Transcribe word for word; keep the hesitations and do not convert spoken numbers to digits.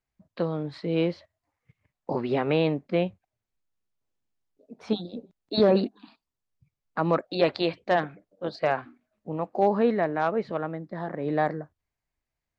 Entonces, obviamente, sí, y ahí, amor, y aquí está, o sea, uno coge y la lava y solamente es arreglarla.